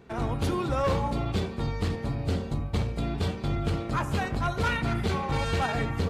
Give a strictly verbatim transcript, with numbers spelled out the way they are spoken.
Too low. I sang a lot of songs like